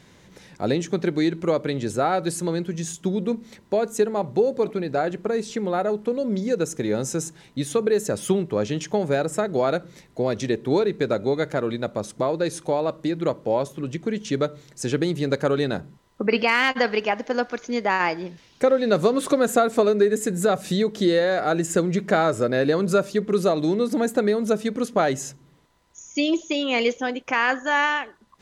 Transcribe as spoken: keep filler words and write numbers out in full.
Além de contribuir para o aprendizado, esse momento de estudo pode ser uma boa oportunidade para estimular a autonomia das crianças. E sobre esse assunto, a gente conversa agora com a diretora e pedagoga Carolina Pascoal, da Escola Pedro Apóstolo de Curitiba. Seja bem-vinda, Carolina. Obrigada, obrigada pela oportunidade. Carolina, vamos começar falando aí desse desafio que é a lição de casa, né? Ele é um desafio para os alunos, mas também é um desafio para os pais. Sim, sim, a lição de casa